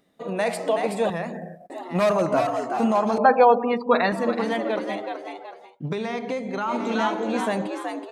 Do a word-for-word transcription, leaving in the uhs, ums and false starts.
Next topic जो है नॉर्मलता। तो नॉर्मलता क्या होती है, इसको ऐसे रिप्रेजेंट करते हैं, विलय के ग्राम तुल्यांकों की संख्या